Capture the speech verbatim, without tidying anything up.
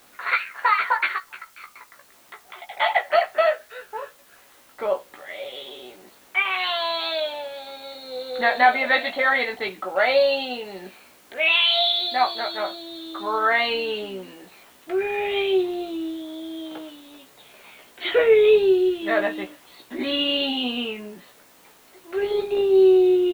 Go brains. Now, now be a vegetarian and say grains. Brains. No, no, no. Grains. Brains. Brains. No, that's it. Spleens. Spleens.